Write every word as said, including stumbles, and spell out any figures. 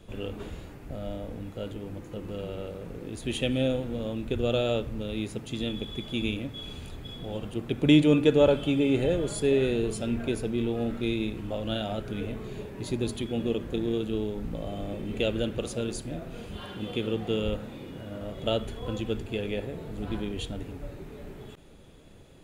उनका जो मतलब इस विषय में उनके द्वारा ये सब चीज़ें व्यक्त की गई हैं और जो टिप्पणी जो उनके द्वारा की गई है उससे संघ के सभी लोगों की भावनाएं आहत हुई हैं। इसी दृष्टिकोण को रखते हुए जो उनके आवेदन पर सर इसमें उनके विरुद्ध अपराध पंजीबद्ध किया गया है जो कि विवेचनाधीन है।